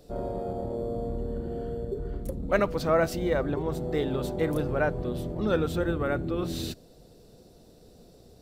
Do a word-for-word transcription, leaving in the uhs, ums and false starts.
Bueno, pues ahora sí hablemos de los héroes baratos. Uno de los héroes baratos